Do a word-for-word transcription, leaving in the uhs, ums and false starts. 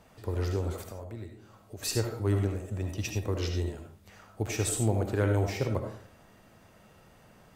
поврежденных автомобилей у всех выявлены идентичные повреждения. Общая сумма материального ущерба